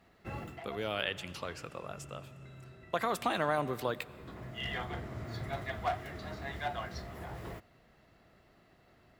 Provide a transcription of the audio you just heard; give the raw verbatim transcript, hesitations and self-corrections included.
But we are edging closer to that stuff. Like I was playing around with like...